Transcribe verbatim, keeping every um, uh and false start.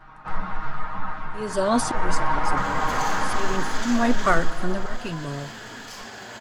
He is also responsible for saving Fenway Park from the Wrecking Ball.